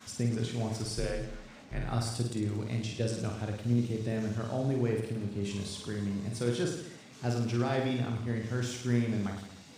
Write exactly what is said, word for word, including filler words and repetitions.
things that she wants to say and us to do, and she doesn't know how to communicate them, and her only way of communication is screaming. And so it's just, as I'm driving, I'm hearing her scream, and my